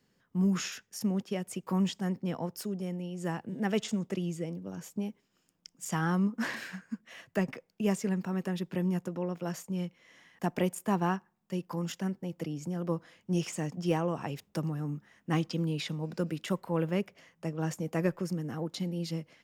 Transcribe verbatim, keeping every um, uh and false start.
muž smútiaci, konštantne odsúdený za, na večnú trízeň vlastne, sám. Tak ja si len pamätám, že pre mňa to bolo vlastne tá predstava tej konštantnej trízne, lebo nech sa dialo aj v tom mojom najtemnejšom období čokoľvek, tak vlastne tak, ako sme naučení, že